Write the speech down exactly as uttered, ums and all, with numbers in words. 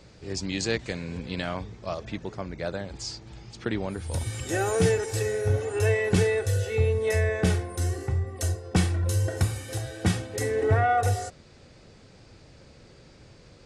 His music and, you know, uh, people come together. It's, it's pretty wonderful. You're a little too lazy, Virginia.